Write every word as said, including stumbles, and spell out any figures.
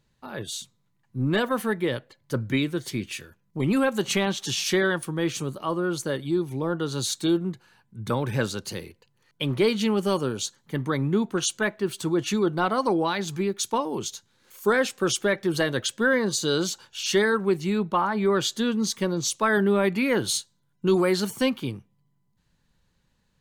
Guys, never forget to be the teacher. When you have the chance to share information with others that you've learned as a student, don't hesitate. Engaging with others can bring new perspectives to which you would not otherwise be exposed. Fresh perspectives and experiences shared with you by your students can inspire new ideas, new ways of thinking.